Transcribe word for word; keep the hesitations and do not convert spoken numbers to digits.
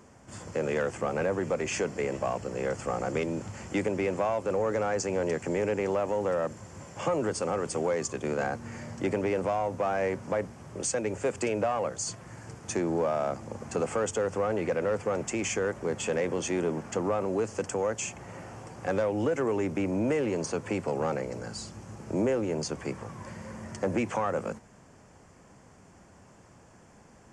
in the Earth Run, and everybody should be involved in the Earth Run. I mean, you can be involved in organizing on your community level. There are hundreds and hundreds of ways to do that. You can be involved by, by sending fifteen dollars to, uh, to the first Earth Run. You get an Earth Run T-shirt, which enables you to, to run with the torch. And there'll literally be millions of people running in this. Millions of people. And be part of it.